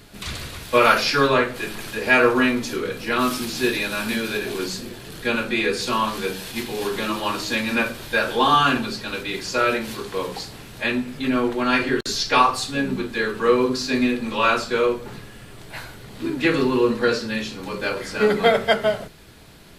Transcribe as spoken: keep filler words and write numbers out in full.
but I sure liked it. It had a ring to it, Johnson City, and I knew that it was going to be a song that people were going to want to sing, and that, that line was going to be exciting for folks. And, you know, when I hear Scotsmen with their brogues singing it in Glasgow, give it a little impersonation of what that would sound like.